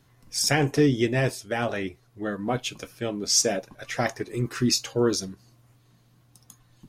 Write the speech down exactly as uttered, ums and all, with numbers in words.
Santa Ynez Valley, where much of the film was set, attracted increased tourism.